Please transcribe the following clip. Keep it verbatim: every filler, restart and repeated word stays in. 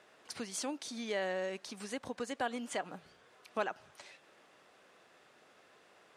exposition qui, euh, qui vous est proposée par l'INSERM. Voilà.